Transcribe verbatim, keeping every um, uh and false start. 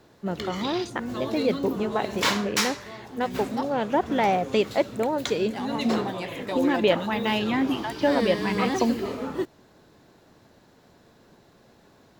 Mà có sẵn những cái dịch vụ như vậy thì em nghĩ nó nó cũng, ơ, rất là tiện ích, đúng hông chị? Ừm, nhưng mà biển ngoài này nhá, chị nói trước là biển ngoài này Ừm. không